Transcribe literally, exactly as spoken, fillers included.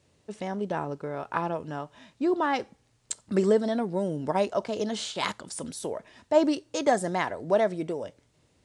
Family Dollar, girl. I don't know. You might be living in a room, right? Okay, in a shack of some sort. Baby, it doesn't matter. Whatever you're doing.